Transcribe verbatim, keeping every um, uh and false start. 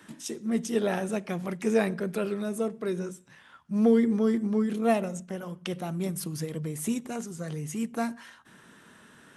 Me chilas acá porque se va a encontrar unas sorpresas muy, muy, muy raras, pero que también su cervecita, su salecita,